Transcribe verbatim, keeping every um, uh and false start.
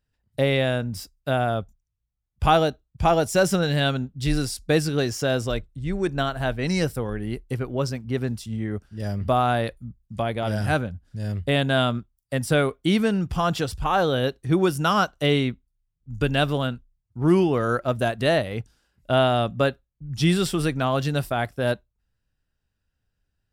And uh, Pilate Pilate says something to him, and Jesus basically says, like, you would not have any authority if it wasn't given to you yeah. by by God yeah. in heaven. Yeah. And um and so even Pontius Pilate, who was not a benevolent ruler of that day, uh, but Jesus was acknowledging the fact that